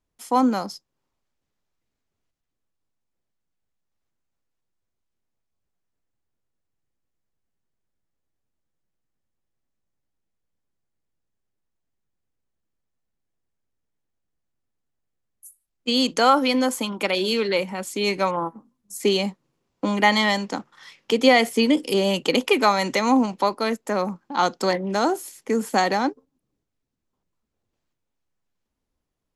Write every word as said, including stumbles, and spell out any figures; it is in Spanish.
fondos. Sí, todos viéndose increíbles, así como, sí, un gran evento. ¿Qué te iba a decir? Eh, ¿querés que comentemos un poco estos atuendos que usaron?